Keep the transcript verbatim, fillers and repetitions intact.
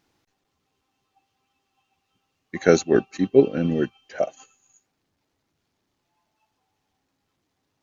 Because we're people and we're tough.